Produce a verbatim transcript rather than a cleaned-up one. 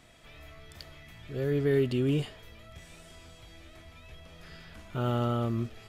Very, very dewy. Um,